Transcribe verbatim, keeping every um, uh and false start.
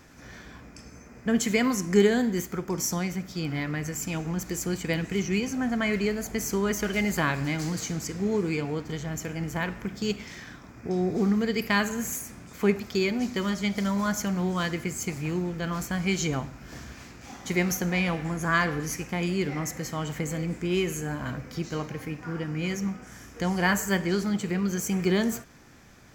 Não tivemos grandes proporções aqui, né? Mas assim, algumas pessoas tiveram prejuízo, mas a maioria das pessoas se organizaram, né? Umas tinham seguro e a outra já se organizaram, porque o, o número de casas foi pequeno, então a gente não acionou a Defesa Civil da nossa região. Tivemos também algumas árvores que caíram, nosso pessoal já fez a limpeza aqui pela prefeitura mesmo. Então, graças a Deus, não tivemos assim grandes